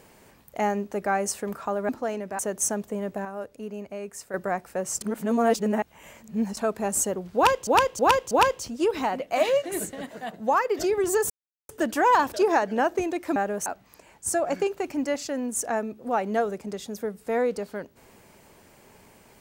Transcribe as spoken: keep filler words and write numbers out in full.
And the guys from Colorado complained about, said something about eating eggs for breakfast. And Topaz said, what, what, what, what? You had eggs? Why did you resist the draft? You had nothing to come out of us. So I think the conditions, um, well, I know the conditions were very different